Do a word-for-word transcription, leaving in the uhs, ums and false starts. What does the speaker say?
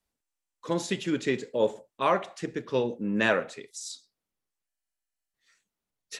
constituted of archetypical narratives